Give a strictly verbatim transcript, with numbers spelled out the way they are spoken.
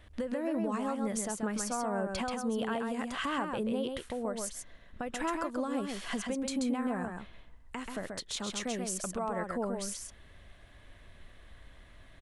The very wildness of my sorrow tells me I yet have innate force. My track of life has been too narrow. Effort shall trace a broader course.